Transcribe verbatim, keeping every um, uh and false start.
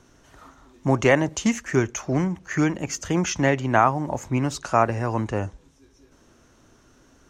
Moderne Tiefkühltruhen kühlen extrem schnell die Nahrung auf Minusgrade herunter.